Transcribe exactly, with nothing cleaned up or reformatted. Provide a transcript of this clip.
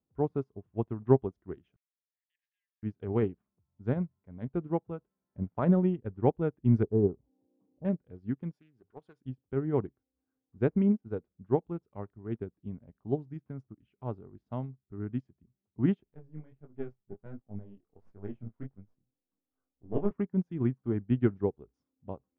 process of water droplet creation with a wave, then connect a droplet, and finally a droplet in the air. And as you can see, the process is periodic. That means that droplets are created in a close distance to each other with some periodicity, which, as you may have guessed, depends on a oscillation frequency. Lower frequency leads to a bigger droplet, but